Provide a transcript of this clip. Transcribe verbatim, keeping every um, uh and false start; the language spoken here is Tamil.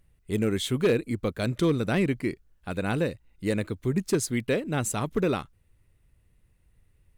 என்னோட சுகர் இப்ப கண்ட்ரோல்ல தான் இருக்கு, அதனால எனக்கு பிடிச்ச ஸ்வீட்ட நான் சாப்பிடலாம்.